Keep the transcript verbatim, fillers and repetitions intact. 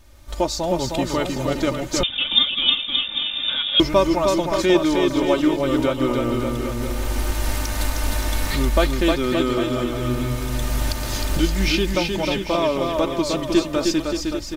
trois cents, donc il faut monter à monter. Je ne veux pas pour l'instant créer de, de royaume, de, de, de, de, de, je ne veux pas créer de, de, de, de duché tant qu'on n'ait pas, pas de possibilité de passer.